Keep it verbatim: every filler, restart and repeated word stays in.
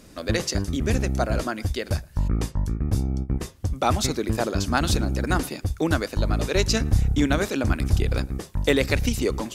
mano derecha y verde para la mano izquierda. Vamos a utilizar las manos en alternancia, una vez en la mano derecha y una vez en la mano izquierda. El ejercicio